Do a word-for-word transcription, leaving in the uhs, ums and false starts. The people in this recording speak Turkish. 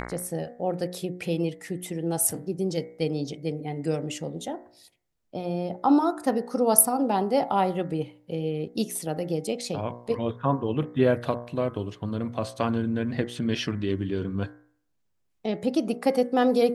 açıkçası oradaki peynir kültürü nasıl gidince deneyeceğim, yani görmüş olacağım. Ee, ama tabii kruvasan bende ayrı bir e, ilk sırada gelecek şey. Aa, Ve kruvasan da olur, diğer tatlılar da olur. Onların pastane ürünlerinin hepsi meşhur diye biliyorum ben. e, peki dikkat etmem gereken